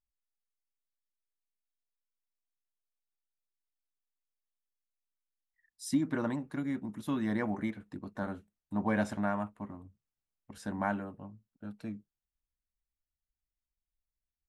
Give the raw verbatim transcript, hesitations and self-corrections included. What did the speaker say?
Sí, pero también creo que incluso llegaría a aburrir, tipo estar, no poder hacer nada más por, por ser malo, ¿no? Pero estoy,